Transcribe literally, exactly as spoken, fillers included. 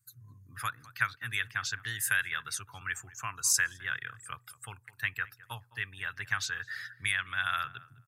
en del kanske blir färgade, så kommer det fortfarande sälja ju, för att folk tänker att oh, det är mer, det kanske är mer med